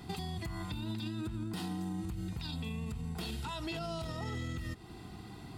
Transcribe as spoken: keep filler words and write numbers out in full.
I'm yours.